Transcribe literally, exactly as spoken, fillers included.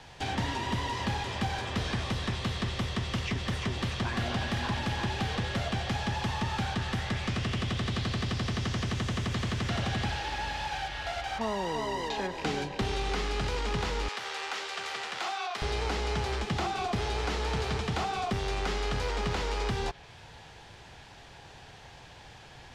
Cold turkey.